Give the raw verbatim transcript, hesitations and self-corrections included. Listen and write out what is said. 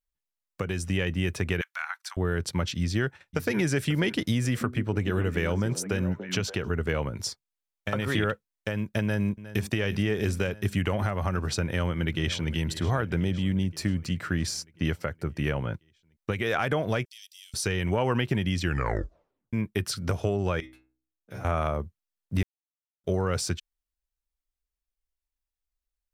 but is the idea to get it back to where it's much easier? The thing is, if you make it easy for people to get rid of ailments, then just get rid of ailments. And Agreed. if you're and and then if the idea is that if you don't have one hundred percent ailment mitigation, the game's too hard, then maybe you need to decrease the effect of the ailment. Like, I don't like the idea of saying, well, we're making it easier. No, it's the whole like uh the aura situation.